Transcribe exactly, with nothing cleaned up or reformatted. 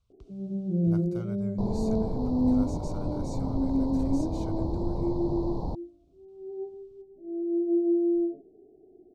L'acteur est devenu célèbre grâce à sa relation avec l'actrice Shannen Doherty.